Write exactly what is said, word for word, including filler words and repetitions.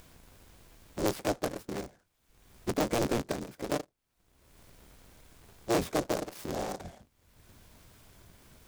美味しかったですね。豚天と言ったんですけど、美味しかったですね。